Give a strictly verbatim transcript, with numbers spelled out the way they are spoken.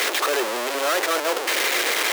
Credit, I can't help it.